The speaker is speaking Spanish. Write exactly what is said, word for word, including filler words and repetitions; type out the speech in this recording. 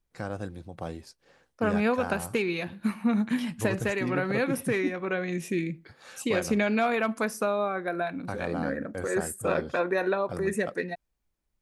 caras del mismo país. Para Y mí Bogotá es acá, tibia. O sea, en Bogotá es serio, tibia para mí para ti. es tibia, para mí sí. Sí, o si Bueno, no, no hubieran puesto a Galán, o a sea, y no Galán, hubieran exacto, puesto a al, Claudia al, López y a a- Peña.